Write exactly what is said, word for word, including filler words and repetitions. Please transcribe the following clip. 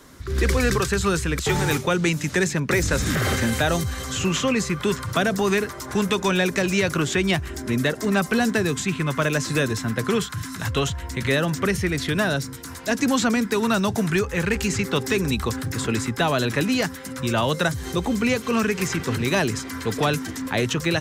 Después del proceso de selección en el cual veintitrés empresas presentaron su solicitud para poder, junto con la alcaldía cruceña, brindar una planta de oxígeno para la ciudad de Santa Cruz, las dos que quedaron preseleccionadas, lastimosamente una no cumplió el requisito técnico que solicitaba la alcaldía y la otra no cumplía con los requisitos legales, lo cual ha hecho que la